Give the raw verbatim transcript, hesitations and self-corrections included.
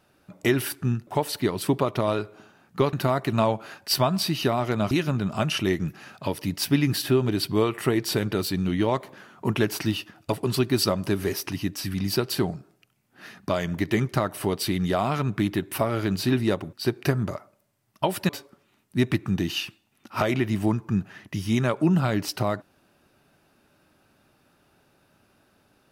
elften Kowski aus Wuppertal. Gott Tag, genau zwanzig Jahre nach verheerenden Anschlägen auf die Zwillingstürme des World Trade Centers in New York und letztlich auf unsere gesamte westliche Zivilisation. Beim Gedenktag vor zehn Jahren betet Pfarrerin Silvia September. Auf den Wir bitten dich, heile die Wunden, die jener Unheilstag